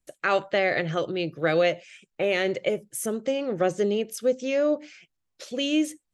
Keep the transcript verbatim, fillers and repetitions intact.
out there and help me grow it. And if something resonates with you, please